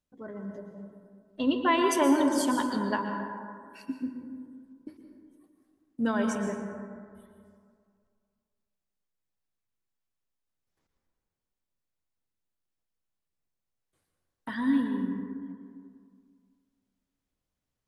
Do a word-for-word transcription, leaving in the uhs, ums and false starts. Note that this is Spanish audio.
En mi país hay una que se llama Inga. No es Inga. Ay,